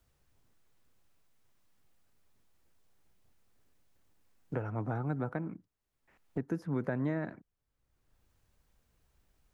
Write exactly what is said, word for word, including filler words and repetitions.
Udah lama banget, bahkan itu sebutannya